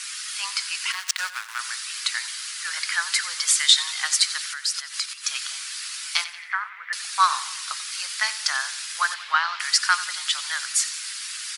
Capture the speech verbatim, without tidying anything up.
thing to be passed over, murmured the attorney, who had come to a decision as to the first step to be taken, and he thought with a qualm of the effect of one of Wilder's confidential notes.